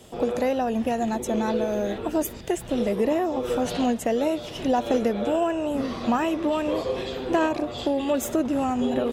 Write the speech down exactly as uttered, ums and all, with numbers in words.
Locul trei la Olimpiada Națională a fost destul de greu, au fost mulți elevi, la fel de buni, mai buni, dar cu mult studiu am reușit.